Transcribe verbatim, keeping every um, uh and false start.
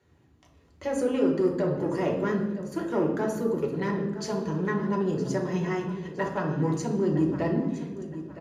Theo số liệu từ Tổng cục Hải quan, xuất khẩu cao su của Việt Nam trong tháng năm năm hai nghìn không trăm hai mươi hai đạt khoảng một trăm mười nghìn tấn,